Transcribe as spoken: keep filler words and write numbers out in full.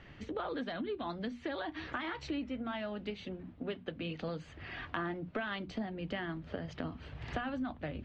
Well, there's only one. There's Cilla. I actually did my audition with the Beatles, and Brian turned me down first off. So I was not very